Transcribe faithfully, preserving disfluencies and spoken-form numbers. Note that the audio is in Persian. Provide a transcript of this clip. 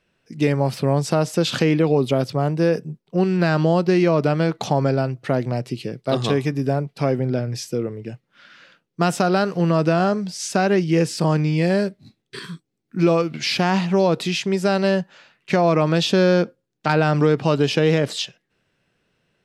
گیم آف ترونز هستش، خیلی قدرتمنده، اون نماد یه آدم کاملا پرگماتیکه. بچه‌ای که دیدن تایوین لنیستر رو میگن. مثلا اون آدم سر یه ثانیه شهر رو آتیش میزنه که آرامش قلمرو پادشاهی حفظ شه.